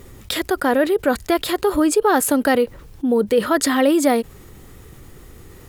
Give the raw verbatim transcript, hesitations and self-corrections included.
ସାକ୍ଷାତକାରରେ ପ୍ରତ୍ୟାଖ୍ୟାତ ହୋଇଯିବା ଆଶଙ୍କାରେ ମୋ ଦେହ ଝାଳେଇ ଯାଏ।